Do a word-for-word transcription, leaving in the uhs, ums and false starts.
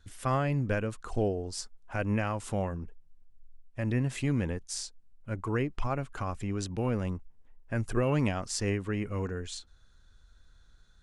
A fine bed of coals had now formed, and in a few minutes a great pot of coffee was boiling and throwing out savory odors.